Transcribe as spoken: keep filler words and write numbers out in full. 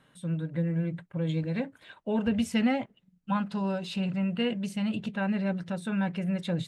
gönüllülük projeleri. Orada bir sene Mantova şehrinde bir sene iki tane rehabilitasyon merkezinde çalıştım.